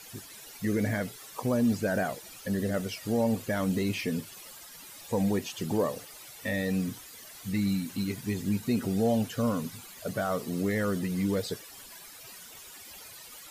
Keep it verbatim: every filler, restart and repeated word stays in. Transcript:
you're going to have cleansed that out, and you're going to have a strong foundation from which to grow. And the, the as we think long term about where the U S